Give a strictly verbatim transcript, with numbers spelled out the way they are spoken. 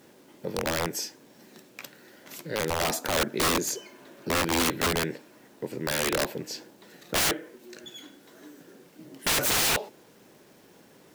of the Lions. And the last card is Landry Vernon over the Miami Dolphins. Alright. That's all.